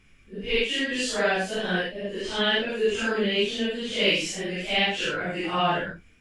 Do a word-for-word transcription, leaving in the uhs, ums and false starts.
The picture describes the hunt at the time of the termination of the chase and the capture of the otter.